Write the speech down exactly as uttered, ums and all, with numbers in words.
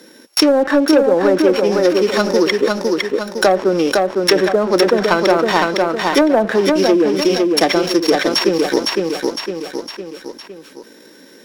进而看各种未解心的鸡汤故事，告诉你，告诉你，这是生活的正常状态，仍然可以闭着眼睛，假装自己很幸福，幸福，幸福，幸福，幸福。